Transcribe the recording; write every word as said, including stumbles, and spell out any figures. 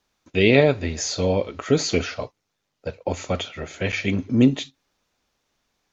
There they saw a crystal shop that offered refreshing mint tea.